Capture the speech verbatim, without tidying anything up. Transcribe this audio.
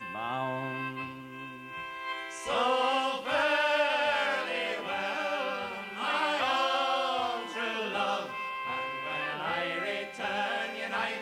bound. So fare thee well, my own true love, and when I return, unite